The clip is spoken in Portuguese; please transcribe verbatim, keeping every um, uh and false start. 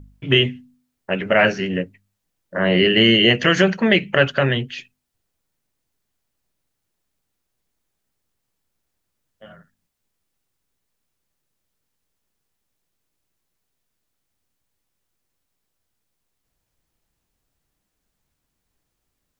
B, lá de Brasília. Aí ele entrou junto comigo, praticamente.